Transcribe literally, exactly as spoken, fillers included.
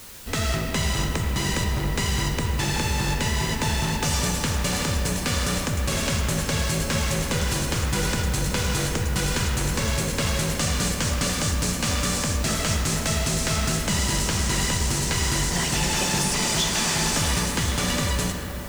Like an innocent child,